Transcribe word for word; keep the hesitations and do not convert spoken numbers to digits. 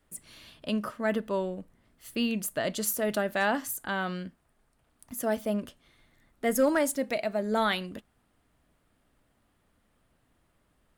incredible foods that are just so diverse. Um, so I think there's almost a bit of a line